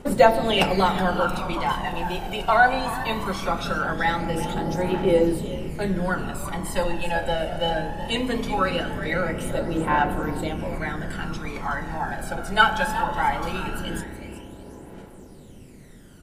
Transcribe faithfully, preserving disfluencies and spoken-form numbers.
There's definitely a lot more work to be done. I mean, the, the Army's infrastructure around this country is enormous. And so, you know, the, the inventory of barracks that we have, for example, around the country are enormous. So it's not just Fort Riley, it's, it's